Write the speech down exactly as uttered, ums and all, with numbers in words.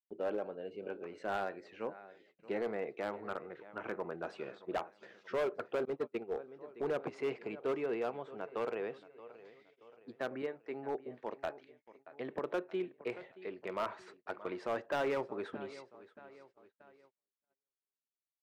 computadora la mantener siempre actualizada, qué sé yo. Quería que me que hagan una, unas recomendaciones. Mirá, yo actualmente tengo una P C de escritorio, digamos, una torre, ¿ves? Y también tengo un portátil. El portátil es el que más actualizado está, digamos, porque es un